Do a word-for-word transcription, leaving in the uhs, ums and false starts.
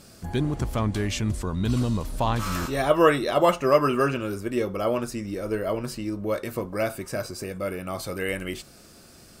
Been with the Foundation for a minimum of five years. Yeah, I've already I watched the Rubbers version of this video, but I want to see the other. I want to see what Infographics has to say about it, and also their animation.